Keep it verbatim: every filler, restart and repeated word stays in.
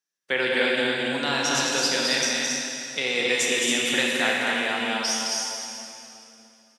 Pero yo en ninguna de esas situaciones eh, decidí enfrentarme, digamos,